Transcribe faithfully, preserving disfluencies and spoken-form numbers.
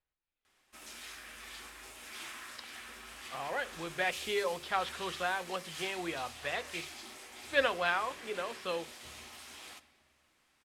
All right, we're back here on Couch Coach Live. Once again, we are back. It's been a while, you know, so